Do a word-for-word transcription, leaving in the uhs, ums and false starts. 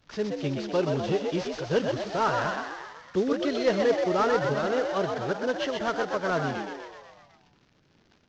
Kings पर मुझे इस कदर गुस्सा आया, टूर के लिए हमें पुराने पुराने और गलत नक्शे उठाकर पकड़ा दिए।